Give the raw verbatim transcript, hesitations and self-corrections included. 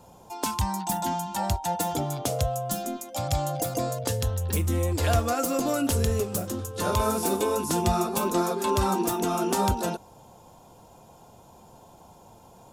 Ngidinga abazobunzima, abazobunzima kongabi namama nota.